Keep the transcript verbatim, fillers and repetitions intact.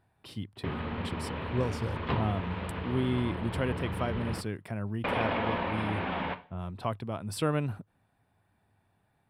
keep to, I should say. Well said. Um, we we try to take five minutes to kind of recap what we um, talked about in the sermon.